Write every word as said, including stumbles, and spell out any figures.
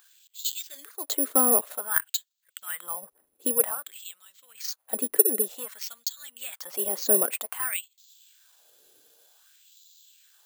He is a little too far off for that, replied Long. He would hardly hear my voice, and he couldn't be here for some time yet, as he has so much to carry.